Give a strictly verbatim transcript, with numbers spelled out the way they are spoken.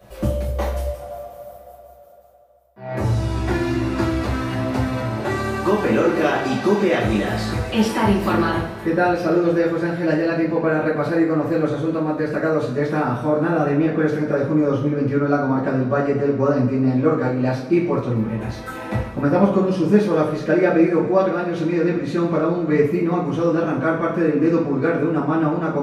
COPE Lorca y COPE Águilas. Estar informado. ¿Qué tal? Saludos de José Ángel Ayala. Tiempo para repasar y conocer los asuntos más destacados de esta jornada de miércoles treinta de junio de dos mil veintiuno en la comarca del Valle del Guadalentín, en Lorca, Águilas y Puerto Lumbreras. Comenzamos con un suceso. La Fiscalía ha pedido cuatro años y medio de prisión para un vecino acusado de arrancar parte del dedo pulgar de una mano a una